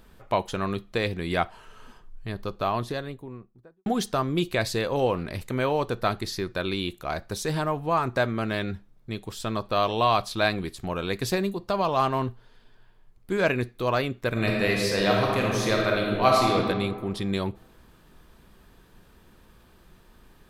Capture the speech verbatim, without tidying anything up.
tappauksen on nyt tehnyt, ja, ja tota, on siellä niin kuin, muistaa mikä se on, ehkä me odotetaankin siltä liikaa, että sehän on vaan tämmöinen, niin kuin sanotaan, large language model, eli se niin kuin tavallaan on pyörinyt tuolla interneteissä ja hakenut sieltä niin kuin asioita niin kuin sinne on